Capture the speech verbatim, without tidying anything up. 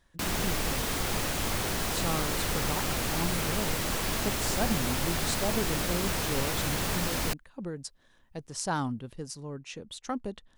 Sorrows forgotten on the road, but suddenly we discovered in old drawers and unopened cupboards, at the sound of his lordship's trumpet,